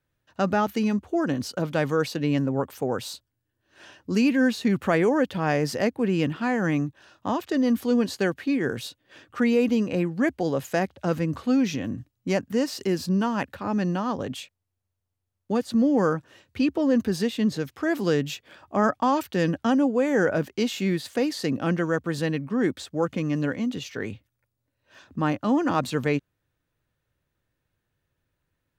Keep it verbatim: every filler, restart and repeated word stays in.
about the importance of diversity in the workforce. Leaders who prioritize equity in hiring often influence their peers, creating a ripple effect of inclusion, yet this is not common knowledge. What's more, people in positions of privilege are often unaware of issues facing underrepresented groups working in their industry. My own observation